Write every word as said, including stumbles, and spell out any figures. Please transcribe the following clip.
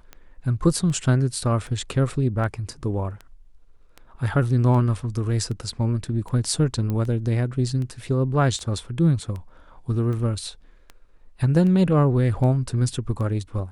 and put some stranded starfish carefully back into the water. I hardly know enough of the race at this moment to be quite certain whether they had reason to feel obliged to us for doing so, or the reverse, and then made our way home to Mister Bukhari's dwelling.